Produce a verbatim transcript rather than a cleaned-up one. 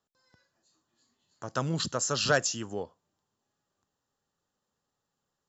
потому что сажать его